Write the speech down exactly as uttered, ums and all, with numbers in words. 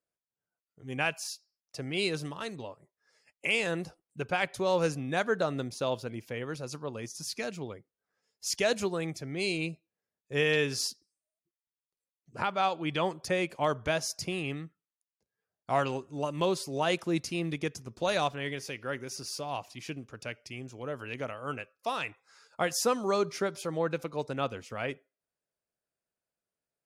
I mean, that's, to me, is mind-blowing. And the Pac twelve has never done themselves any favors as it relates to scheduling. Scheduling, to me, is, how about we don't take our best team, our l- most likely team to get to the playoff, and you're going to say, Greg, this is soft. You shouldn't protect teams, whatever. They got to earn it. Fine. All right, some road trips are more difficult than others, right?